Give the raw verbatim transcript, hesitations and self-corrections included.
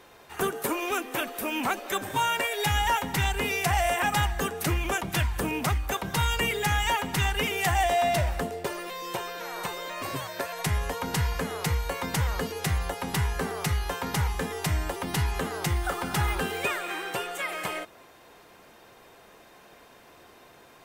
तू ठुमक ठुमक पानी लाया करी है, तू ठुमक ठुमक पानी लाया करी है।